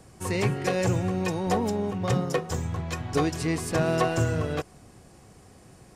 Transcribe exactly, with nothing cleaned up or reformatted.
से करूं मां तुझ सा